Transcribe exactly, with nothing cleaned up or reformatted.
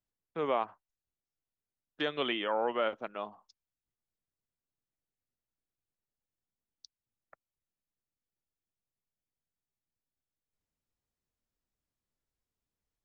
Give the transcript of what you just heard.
对吧？编个理由呗，反正